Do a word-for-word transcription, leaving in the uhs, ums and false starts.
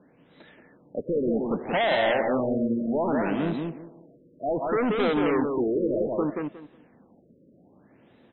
According to Paul in Romans, our sinful nature,